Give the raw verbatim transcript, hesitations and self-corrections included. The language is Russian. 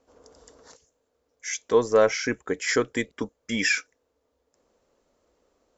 что за ошибка че ты тупишь